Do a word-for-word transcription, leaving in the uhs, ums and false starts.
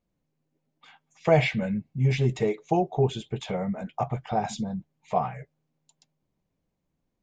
Freshmen usually take four courses per term and upperclassmen five.